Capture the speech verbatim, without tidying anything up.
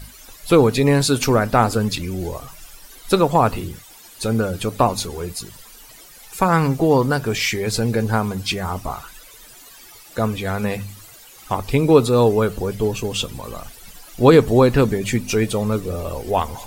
所以我今天是出来大声疾呼啊，这个话题真的就到此为止，放过那个学生跟他们家吧。干不家呢？好，听过之后我也不会多说什么了，我也不会特别去追踪那个网